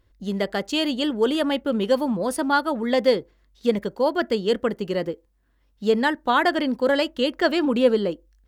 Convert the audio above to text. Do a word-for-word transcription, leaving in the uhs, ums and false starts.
இந்த கச்சேரியில் ஒலியமைப்பு மிகவும் மோசமாக உள்ளது, எனக்கு கோபத்தை ஏற்படுத்துகிறது. என்னால் பாடகரின் குரலைக் கேட்கவே முடியவில்லை.